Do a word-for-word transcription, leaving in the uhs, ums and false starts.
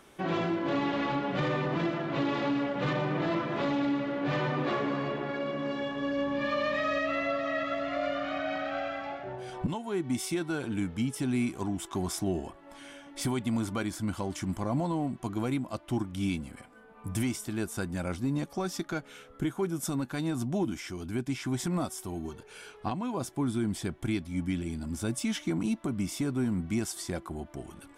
Новая беседа любителей русского слова. Сегодня мы с Борисом Михайловичем Парамоновым поговорим о Тургеневе. двести лет со дня рождения классика приходится на конец будущего, две тысячи восемнадцатого года, а мы воспользуемся предюбилейным затишьем и побеседуем без всякого повода.